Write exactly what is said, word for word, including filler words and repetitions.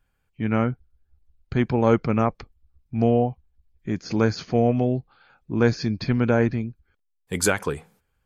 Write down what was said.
You know, people open up more. It's less formal, less intimidating. Exactly.